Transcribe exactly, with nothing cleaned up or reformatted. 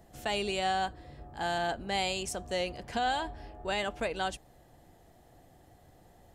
failure uh, may something occur when operating large